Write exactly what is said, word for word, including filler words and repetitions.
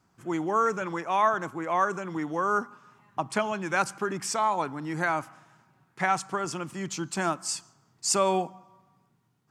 If we were, then we are, and if we are, then we were. I'm telling you, that's pretty solid when you have past, present, and future tense. So